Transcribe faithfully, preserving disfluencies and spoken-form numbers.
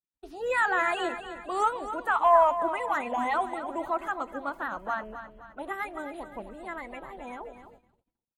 เฮียอะไรมึงกูจะออกกูไม่ไหวแล้วมึงดูเขาทำกับกูมาสามวันไม่ได้มึงเหตุผลเฮียอะไรไม่ได้แล้ว